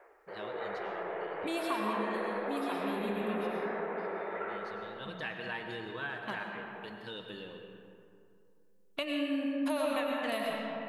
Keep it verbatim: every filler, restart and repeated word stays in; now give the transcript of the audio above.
แถวอัญชันมีค่ะมีมีค่ะมีมีมีมีใช่ไหมแล้วก็จ่ายเป็นรายเดือนหรือว่าจ่ายเป็นเทอมไปเลยเป็นเทอมแบบเลย